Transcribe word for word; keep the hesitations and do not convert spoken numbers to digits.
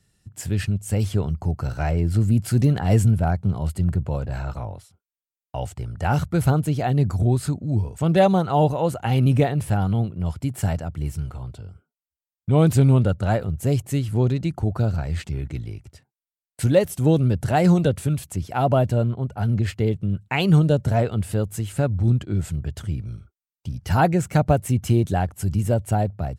zwischen Zeche und Kokerei sowie zu den Eisenwerken aus dem Gebäude heraus. Auf dem Dach befand sich eine große Uhr, von der man auch aus einiger Entfernung noch die Zeit ablesen konnte. neunzehnhundertdreiundsechzig wurde die Kokerei stillgelegt. Zuletzt wurden mit dreihundertfünfzig Arbeitern und Angestellten hundertdreiundvierzig Verbundöfen betrieben. Die Tageskapazität lag zu dieser Zeit bei